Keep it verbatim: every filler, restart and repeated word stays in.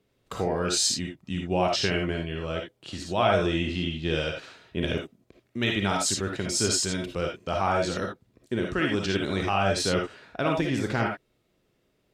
course, you, you watch him and you're like, he's wily. He, uh, you know, maybe not super consistent, but the highs are, you know, pretty legitimately high. So I don't think he's the kind of